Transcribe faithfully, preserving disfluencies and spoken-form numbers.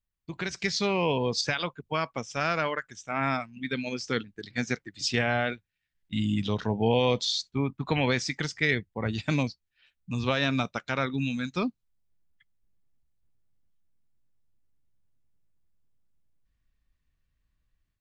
¿Tú crees que eso sea lo que pueda pasar ahora que está muy de moda esto de la inteligencia artificial y los robots? ¿Tú, tú cómo ves? ¿Sí crees que por allá nos, nos vayan a atacar algún momento?